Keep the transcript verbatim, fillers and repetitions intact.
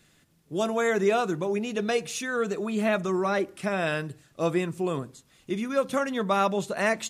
one way or the other, but we need to make sure that we have the right kind of influence. If you will, turn in your Bibles to Acts